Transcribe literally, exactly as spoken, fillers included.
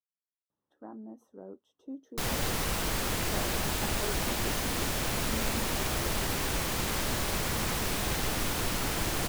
Rhamnus wrote two treatises.